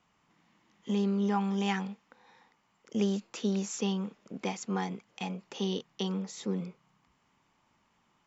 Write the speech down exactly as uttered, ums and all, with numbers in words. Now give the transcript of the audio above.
Lim Yong Liang, Lee Ti Seng Desmond and Tay Eng Soon